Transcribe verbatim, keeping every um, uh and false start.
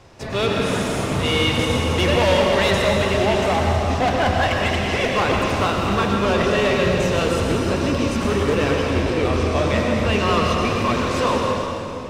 Books is before read so many workshops. but much what I play against uh, Scoops, I think he's pretty good actually too. Okay. I've been playing a lot of Street Fighter, so